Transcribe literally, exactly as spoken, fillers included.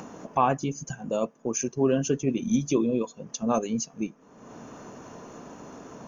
巴基斯坦的普什图人社区里依旧拥有很强大的影响力。